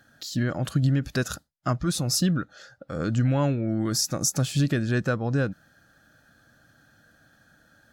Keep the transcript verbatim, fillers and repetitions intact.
qui est entre guillemets peut-être un peu sensible, euh, du moins où c'est un, c'est un sujet qui a déjà été abordé à